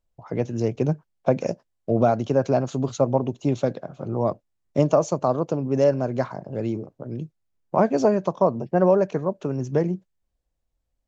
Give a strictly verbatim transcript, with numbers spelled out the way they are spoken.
وحاجات اللي زي كده فجأة، وبعد كده تلاقي نفسه بيخسر برضو كتير فجأة، فاللي هو انت اصلا تعرضت من البداية لمرجحة غريبة، فاهمني؟ وهكذا هي طاقات. بس انا بقول لك الربط بالنسبة لي